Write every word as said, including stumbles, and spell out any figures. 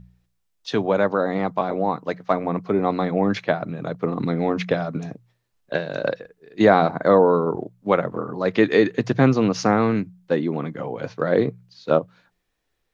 to whatever amp I want. Like if I want to put it on my orange cabinet, I put it on my orange cabinet. Uh, yeah, or whatever. Like it, it, it depends on the sound that you want to go with, right? So